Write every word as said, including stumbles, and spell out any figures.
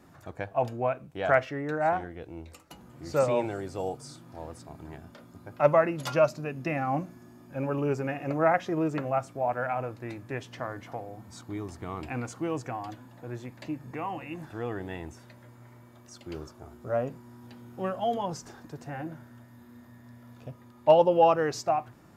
okay. of what yeah. pressure you're at. So you're getting, you're so, seeing the results while it's on, yeah. Okay. I've already adjusted it down, and we're losing it, and we're actually losing less water out of the discharge hole. The squeal's gone. And the squeal's gone, but as you keep going... The thrill remains. The squeal is gone. Right. We're almost to ten. Okay. All the water is stopped